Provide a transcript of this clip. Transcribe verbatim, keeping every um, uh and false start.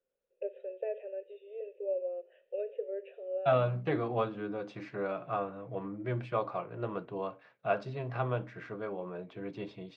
的存在才能继续运作吗？我们岂不是成了？嗯，这个我觉得其实，嗯，我们并不需要考虑那么多，啊，毕竟他们只是为我们就是进行一些